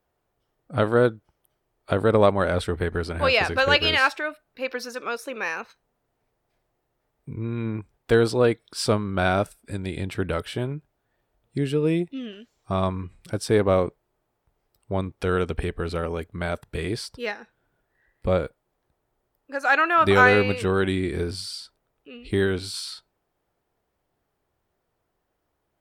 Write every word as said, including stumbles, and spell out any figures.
I've read, I've read a lot more astro papers than. Well, yeah, but papers. Like in astro papers, is it mostly math? Mm, there's like some math in the introduction, usually. Mm. Um, I'd say about one third of the papers are like math based. Yeah. But. Because I don't know if the I... other majority is mm. here's